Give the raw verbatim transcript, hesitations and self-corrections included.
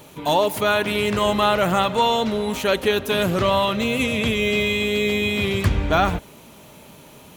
آفرین و مرحبا موشک تهرانی. به